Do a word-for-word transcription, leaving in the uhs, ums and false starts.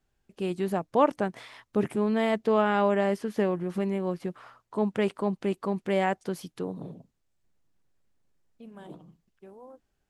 que ellos aportan, porque una de toda hora eso se volvió fue negocio, compra y compra y compra datos y todo. Imagínate, yo